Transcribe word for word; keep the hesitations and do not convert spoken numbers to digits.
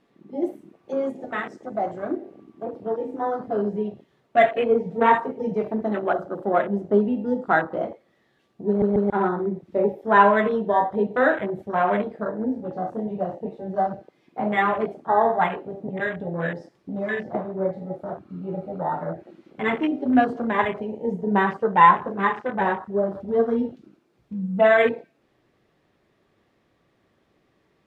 This is the master bedroom. It's really small and cozy, but it is drastically different than it was before. It was baby blue carpet with um, very flowery wallpaper and flowery curtains, which I'll send you guys pictures of. And now it's all white with mirrored doors, mirrors everywhere to reflect the beautiful water. And I think the most dramatic thing is the master bath. The master bath was really very